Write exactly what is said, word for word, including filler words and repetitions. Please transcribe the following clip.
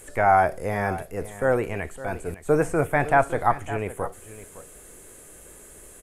Uh, and it's fairly inexpensive. So this is a fantastic opportunity for